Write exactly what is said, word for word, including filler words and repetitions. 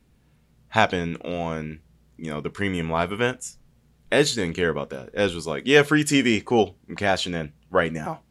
happen on, you know, the premium live events. Edge didn't care about that. Edge was like, yeah, free T V, cool, I'm cashing in right now.